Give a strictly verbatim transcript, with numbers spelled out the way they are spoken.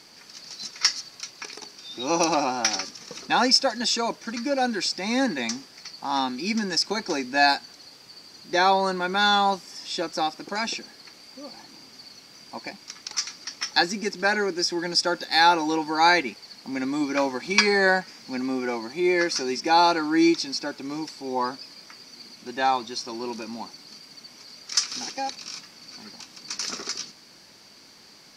Good. Now he's starting to show a pretty good understanding, um, even this quickly, that dowel in my mouth shuts off the pressure. Good. Okay. As he gets better with this, we're going to start to add a little variety. I'm going to move it over here. I'm going to move it over here. So he's got to reach and start to move for the dowel just a little bit more. Knock up. There we go.